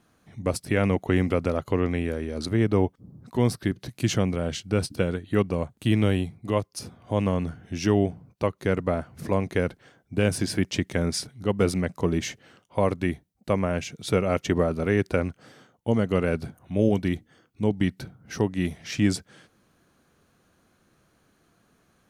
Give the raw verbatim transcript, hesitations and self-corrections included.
Bastiano Coimbra de la Coronilla y Azevedo, Conscript, Kis András, Dester, Joda, Kínai, Gatz, Hanan, Zsó, Takkerba, Flanker, Dancy Sweet Chickens, Gabez McCollish, Hardy, Tamás, Sir Archibald Réten, Omega Red, Módi, Nobit, Sogi, Siz,